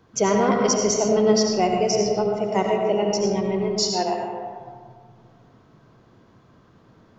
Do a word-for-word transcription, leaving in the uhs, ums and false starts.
Jana, especialment els clergues, es van fer càrrec de l'ensenyament en sòrab.